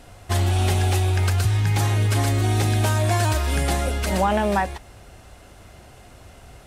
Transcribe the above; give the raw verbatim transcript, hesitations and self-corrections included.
One of my